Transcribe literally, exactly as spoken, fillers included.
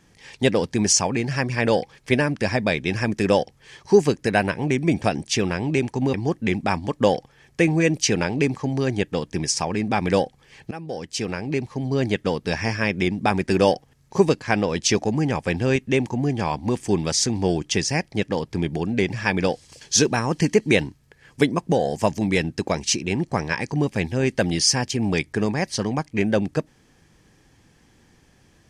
Nhiệt độ từ mười sáu đến hai mươi hai độ, phía Nam từ hai mươi bảy đến hai mươi tư độ. Khu vực từ Đà Nẵng đến Bình Thuận, chiều nắng đêm có mưa hai mươi mốt đến ba mươi mốt độ. Tây Nguyên, chiều nắng đêm không mưa, nhiệt độ từ mười sáu đến ba mươi độ. Nam Bộ, chiều nắng đêm không mưa, nhiệt độ từ hai mươi hai đến ba mươi tư độ. Khu vực Hà Nội, chiều có mưa nhỏ vài nơi, đêm có mưa nhỏ, mưa phùn và sương mù, trời rét, nhiệt độ từ mười bốn đến hai mươi độ. Dự báo thời tiết biển. Vịnh Bắc Bộ và vùng biển từ Quảng Trị đến Quảng Ngãi có mưa vài nơi, tầm nhìn xa trên mười ki lô mét, gió Đông Bắc đến Đông cấp